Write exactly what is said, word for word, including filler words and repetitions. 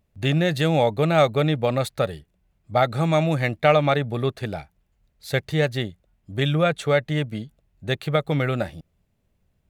ଦିନେ ଯେଉଁ ଅଗନା ଅଗନି ବନସ୍ତରେ, ବାଘମାମୁଁ ହେଣ୍ଟାଳ ମାରି ବୁଲୁଥିଲା, ସେଠି ଆଜି, ବିଲୁଆ ଛୁଆଟିଏ ବି, ଦେଖିବାକୁ ମିଳୁନାହିଁ ।